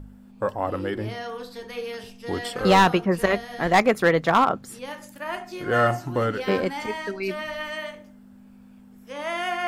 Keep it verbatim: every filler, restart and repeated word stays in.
or automating. Which, uh, yeah, because that uh, that gets rid of jobs. Yeah, but it, it takes away.